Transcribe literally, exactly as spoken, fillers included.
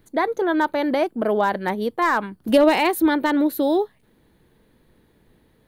dan celana pendek berwarna hitam. G W S mantan musuh